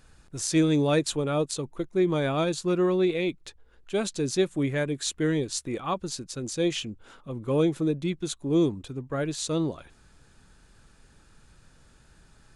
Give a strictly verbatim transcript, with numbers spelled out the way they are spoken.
The ceiling lights went out so quickly my eyes literally ached, just as if we had experienced the opposite sensation of going from the deepest gloom to the brightest sunlight.